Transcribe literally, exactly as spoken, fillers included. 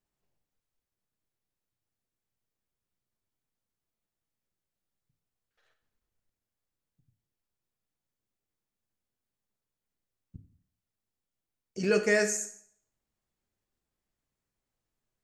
Y lo que es